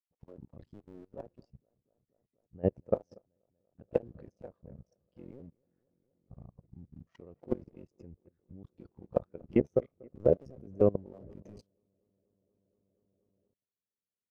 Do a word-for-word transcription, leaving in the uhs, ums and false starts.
архивную запись. На этот раз Виталий Костяхов Кирилл широко известен в узких кругах как Кесар. Запись сделана была в две тысячи